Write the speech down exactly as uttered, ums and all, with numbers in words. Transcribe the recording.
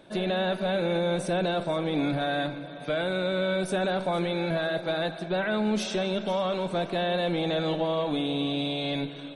فانسلخ منها فانسلخ منها فأتبعه الشيطان فكان من الغاوين